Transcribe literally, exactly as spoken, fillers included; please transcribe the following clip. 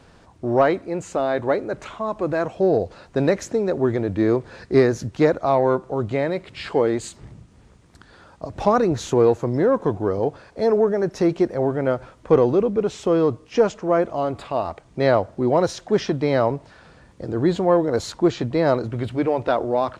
right inside, right in the top of that hole. The next thing that we're going to do is get our organic choice uh, potting soil from Miracle-Gro, and we're going to take it and we're going to put a little bit of soil just right on top. Now, we want to squish it down, and the reason why we're going to squish it down is because we don't want that rock